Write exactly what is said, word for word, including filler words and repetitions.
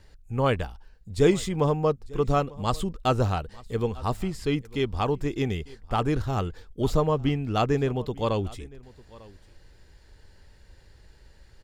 নয়ডা, জঈশ ই মহম্মদ প্রধান মাসুদ আজহার এবং হাফিজ সঈদকে ভারতে এনে তাদের হাল ওসামা বিন লাদেনের মতো করা উচিত